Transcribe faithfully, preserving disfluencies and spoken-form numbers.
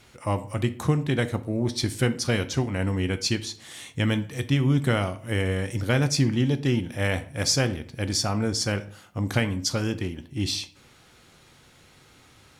og, og det er kun det, der kan bruges til fem, tre og to nanometer chips, jamen det udgør øh, en relativt lille del af, af salget, af det samlede salg, omkring en tredjedel ish.